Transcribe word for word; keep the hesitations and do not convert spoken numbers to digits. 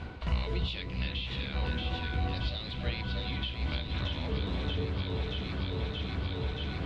I'll be checking that shit out. That sounds pretty useful.